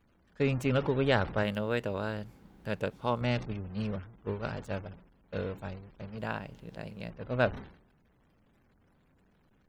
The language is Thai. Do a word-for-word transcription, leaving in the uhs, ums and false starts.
คือจริงๆแล้วกูก็อยากไปนะเว้ยแต่ว่าแต่แต่พ่อแม่กูอยู่นี่ว่ะกูก็อาจจะแบบเออไปไปไม่ได้หรืออะไรเงี้ยแต่ก็แบบ